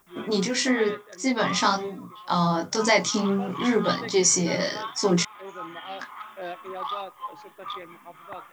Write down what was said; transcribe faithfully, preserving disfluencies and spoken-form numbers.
你就是基本上呃都在听日本这些作曲。